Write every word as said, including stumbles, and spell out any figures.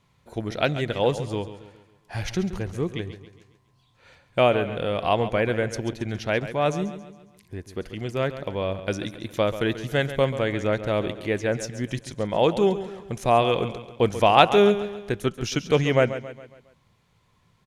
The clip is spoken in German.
komisch an, gehen raus und so, ja stimmt, brennt wirklich. Ja, dann äh, Arme und Beine werden zu rotierenden Scheiben quasi. Jetzt übertrieben gesagt, aber also ich, ich war völlig tiefenentspannt, weil ich gesagt habe, ich gehe jetzt ganz gemütlich zu meinem Auto und fahre und, und warte, das wird bestimmt noch jemand